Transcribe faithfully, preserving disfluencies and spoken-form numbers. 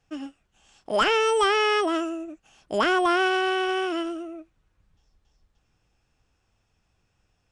La la la, la la.